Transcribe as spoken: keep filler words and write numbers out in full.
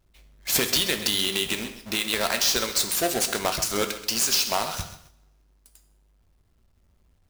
Verdienen diejenigen, denen ihre Einstellung zum Vorwurf gemacht wird, diese Schmach?